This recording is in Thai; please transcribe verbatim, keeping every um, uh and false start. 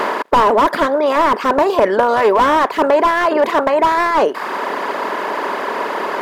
แต่ว่าครั้งนี้ทำให้เห็นเลยว่าทำไม่ได้อยู่ทำไม่ได้